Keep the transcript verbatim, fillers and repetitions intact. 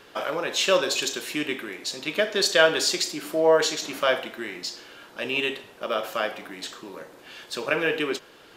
I want to chill this just a few degrees, and to get this down to sixty-four, sixty-five degrees, I need it about five degrees cooler. So what I'm going to do is